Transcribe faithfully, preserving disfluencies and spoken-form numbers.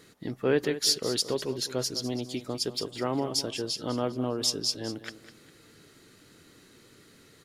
In Poetics, Aristotle discusses many key concepts of drama, such as Anagnorisis and